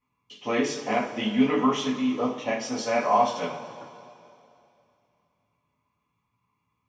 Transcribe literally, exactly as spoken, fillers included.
Placed at the University of Texas at Austin.